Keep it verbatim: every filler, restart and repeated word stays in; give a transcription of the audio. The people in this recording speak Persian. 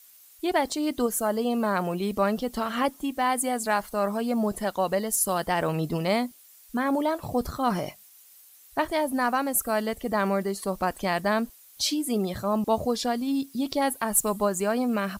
یه بچه دو ساله معمولی با اینکه تا حدی بعضی از رفتارهای متقابل ساده رو میدونه، معمولاً خودخواهه. وقتی از نوام اسکارلت که در موردش صحبت کردم چیزی میخوام، با خوشحالی یکی از اسباب بازی‌های محبوب